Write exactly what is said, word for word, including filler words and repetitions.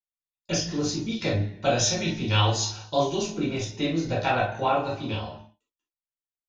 Es classifiquen per a semifinals els dos primers temps de cada quart de final.